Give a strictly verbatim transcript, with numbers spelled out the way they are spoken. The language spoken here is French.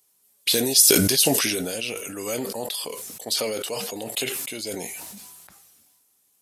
Pianiste dès son plus jeune âge, Lohan entre au conservatoire pendant quelques années.